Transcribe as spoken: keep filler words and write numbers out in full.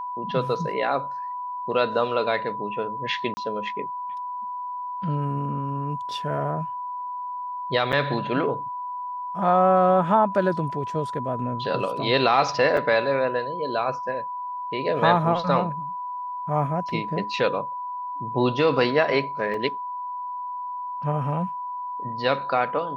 पूछो तो सही आप। पूरा दम लगा के पूछो, मुश्किल से मुश्किल। हम्म, अच्छा। या मैं पूछ लूं? आ, हाँ, पहले तुम पूछो, उसके बाद मैं भी चलो पूछता हूँ। ये लास्ट है, पहले वाले नहीं, ये लास्ट है। ठीक है, मैं हाँ हाँ पूछता हाँ हूँ। हाँ। हाँ हाँ, ठीक ठीक है। है चलो। बूझो भैया एक पहेली, हाँ हाँ। जब काटो